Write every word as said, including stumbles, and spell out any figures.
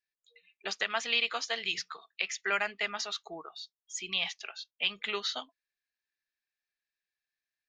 Los temas líricos del disco exploran temas oscuros, siniestros e incluso.